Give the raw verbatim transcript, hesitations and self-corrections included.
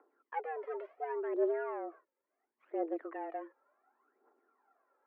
I don't understand that at all, said Little Gerda.